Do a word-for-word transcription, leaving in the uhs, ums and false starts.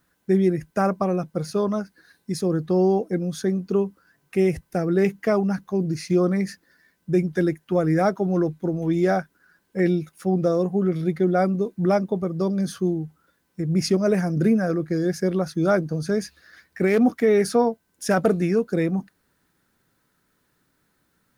de bienestar para las personas y sobre todo en un centro que establezca unas condiciones de intelectualidad como lo promovía el fundador Julio Enrique Blanco, Blanco perdón, en su eh, visión alejandrina de lo que debe ser la ciudad. Entonces, creemos que eso se ha perdido, creemos